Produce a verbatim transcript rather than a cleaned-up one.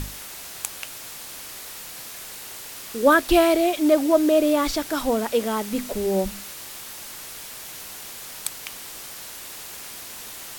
Wa kere niguo mĩĩrĩ ya Shakahola ĩgathikwo.